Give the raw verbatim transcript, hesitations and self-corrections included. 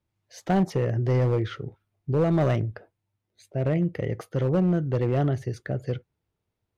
Станція, де я вийшов, була маленька, старенька, як старовинна дерев'яна сільська церква.